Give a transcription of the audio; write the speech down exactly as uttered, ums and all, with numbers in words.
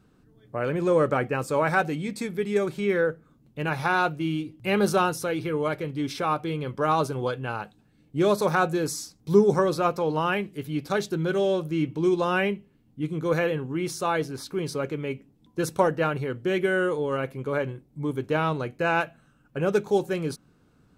All right, let me lower it back down. So I have the YouTube video here, and I have the Amazon site here where I can do shopping and browse and whatnot. You also have this blue horizontal line. If you touch the middle of the blue line, you can go ahead and resize the screen. So I can make this part down here bigger, or I can go ahead and move it down like that. Another cool thing is